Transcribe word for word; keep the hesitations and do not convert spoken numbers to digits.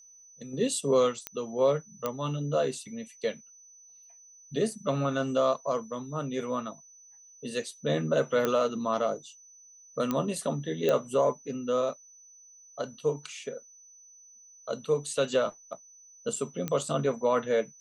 In this verse, the word Brahmananda is significant. This Brahmananda or Brahma Nirvana is explained by Prahlad Maharaj. When one is completely absorbed in the Adhoksha, Adhoksaja, the Supreme Personality of Godhead,